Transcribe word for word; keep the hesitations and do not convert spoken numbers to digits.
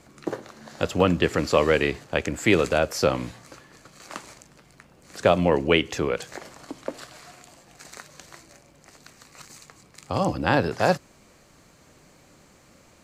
That's one difference already. I can feel it. That's um, it's got more weight to it. Oh, and that that